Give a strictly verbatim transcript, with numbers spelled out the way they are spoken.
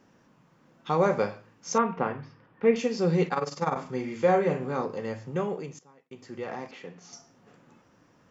However, sometimes patients who hate our staff may be very unwell and have no insight into their actions.